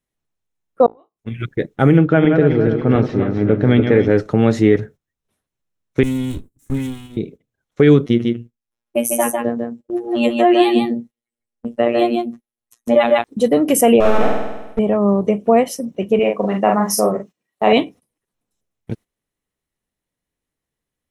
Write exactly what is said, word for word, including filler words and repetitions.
¿Cómo? A mí, lo que- a mí nunca me interesa ser conocido, a mí lo que me interesa es como decir, fui, fui, fui útil. Exacto. Y está bien, está bien. Mira, yo tengo que salir ahora, pero después te quería comentar más sobre. ¿Está bien?